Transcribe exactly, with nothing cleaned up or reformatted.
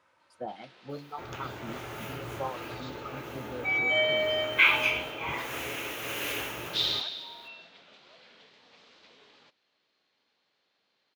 Sven was not happy to be a part of these controversial posts.